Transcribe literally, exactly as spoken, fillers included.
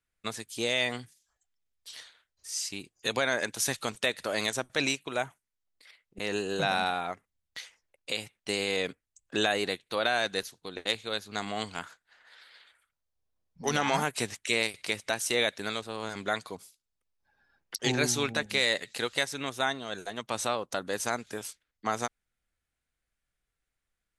no sé quién. Sí, eh, bueno, entonces contexto, en esa película, el- Ajá. la, este, la directora de su colegio es una monja, una Ya. monja que, que, que está ciega, tiene los ojos en blanco. Y resulta Uh, que creo que hace unos años, el año pasado, tal vez antes, más